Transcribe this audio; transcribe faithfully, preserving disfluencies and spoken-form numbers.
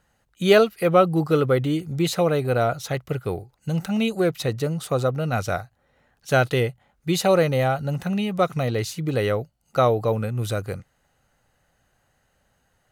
Yelp एबा Google बायदि बिसावरायगोरा साइटफोरखौ नोंथांनि वेबसाइटजों सरजाबनो नाजा, जाहाथे बिसावरायनाया नोंथांनि बाख्नाय लाइसि बिलाइयाव गाव-गावनो नुजागोन।